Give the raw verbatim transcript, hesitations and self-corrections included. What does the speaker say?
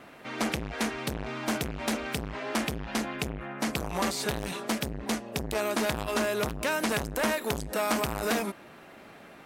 ¿Cómo hacer que no te jode lo que antes te gustaba de mí?